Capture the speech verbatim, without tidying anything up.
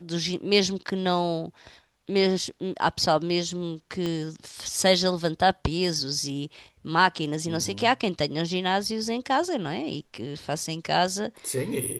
do, mesmo que não, mesmo, há pessoal mesmo que seja levantar pesos e máquinas e não sei o que, há Uhum. quem tenha ginásios em casa, não é? E que faça em casa Sim, e,